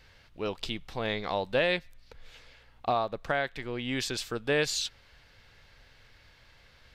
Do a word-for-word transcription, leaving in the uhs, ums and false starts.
will keep playing all day. Uh, the practical uses for this: